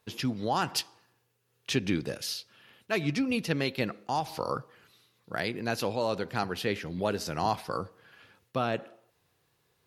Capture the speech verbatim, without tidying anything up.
to want to do this. Now, you do need to make an offer, right? And that's a whole other conversation. What is an offer? But